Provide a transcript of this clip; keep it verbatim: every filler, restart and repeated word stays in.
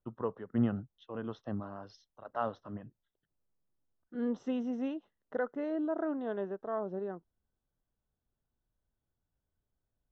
tu propia opinión sobre los temas tratados también. Mm, sí, sí, sí. Creo que las reuniones de trabajo serían